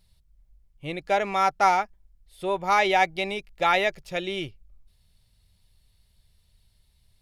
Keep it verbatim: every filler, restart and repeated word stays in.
हिनकर माता शोभा याज्ञनिक गायक छलीह।